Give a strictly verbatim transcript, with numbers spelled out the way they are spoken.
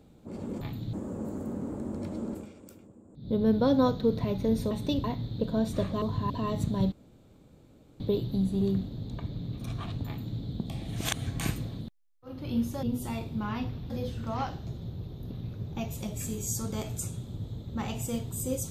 Remember not to tighten so stick because the plastic parts might break easily. I'm going to insert inside my this rod x-axis so that my x-axis